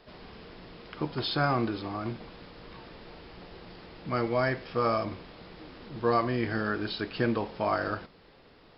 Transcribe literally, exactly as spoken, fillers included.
Hope the sound is on. My wife um, brought me her, this is a Kindle Fire.